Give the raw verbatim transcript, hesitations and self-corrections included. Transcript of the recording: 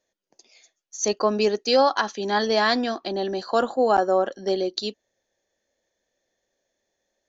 Se convirtió a final de año en el mejor jugador del equipo.